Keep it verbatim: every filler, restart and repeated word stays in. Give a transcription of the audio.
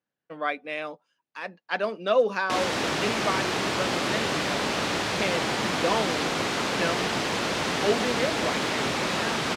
right now, I I don't know how anybody who's representing him can condone him holding in right now.